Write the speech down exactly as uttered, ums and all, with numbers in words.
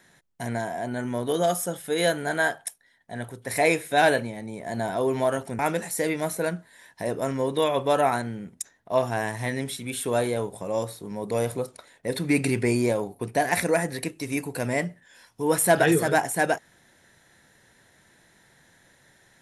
انا انا الموضوع ده اثر فيا ان انا انا كنت خايف فعلا. يعني انا اول مره كنت عامل حسابي مثلا هيبقى الموضوع عباره عن اه ه- هنمشي بيه شويه وخلاص والموضوع يخلص. لقيته بيجري بيا وكنت انا اخر واحد ركبت فيكو كمان. هو سبق ايوه، ايوه. سبق سبق